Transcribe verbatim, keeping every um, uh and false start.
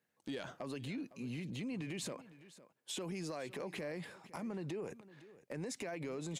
Yeah. I was like, you, you, you need to do something. So he's like, okay, I'm going to do it. And this guy goes and